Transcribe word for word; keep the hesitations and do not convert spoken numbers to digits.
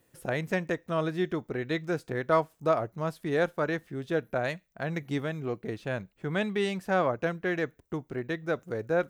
science and technology to predict the state of the atmosphere for a future time and given location. Human beings have attempted to predict the weather